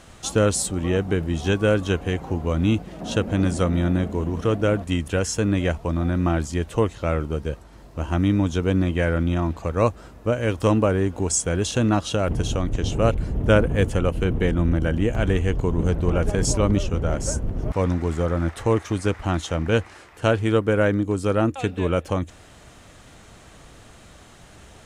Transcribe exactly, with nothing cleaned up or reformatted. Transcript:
در سوریه به ویژه در جبهه کوبانی شبه نظامیان گروه را در دیدرس نگهبانان مرزی ترک قرار داده و همین موجب نگرانی آنکارا و اقدام برای گسترش نقش ارتش آن کشور در ائتلاف بین‌المللی علیه گروه دولت اسلامی شده است. قانونگذاران ترک روز پنجشنبه طرحی را به رأی می‌گذارند که دولت آن